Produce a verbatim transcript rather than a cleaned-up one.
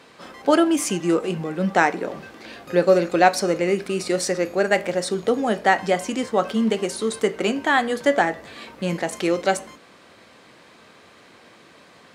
por homicidio involuntario. Luego del colapso del edificio, se recuerda que resultó muerta Yaciris Joaquín de Jesús, de treinta años de edad, mientras que otras